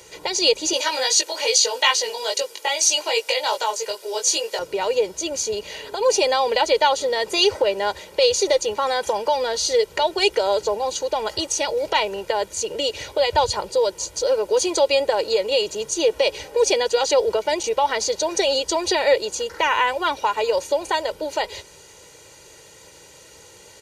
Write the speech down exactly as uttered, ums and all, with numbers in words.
但是也提醒他们呢是不可以使用大声公的，就担心会干扰到这个国庆的表演进行。而目前呢，我们了解到是呢，这一回呢，北市的警方呢，总共呢是高规格，总共出动了一千五百名的警力，会来到场做这个国庆周边的演练以及戒备。目前呢，主要是有五个分局，包含是中正一、中正二以及大安、万华还有松山的部分。